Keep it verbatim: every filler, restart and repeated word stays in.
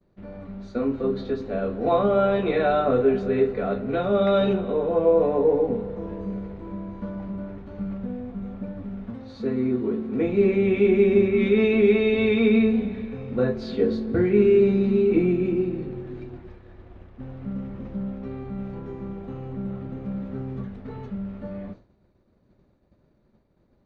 Some folks just have one, yeah, others they've got none, oh. Say with me, let's just breathe.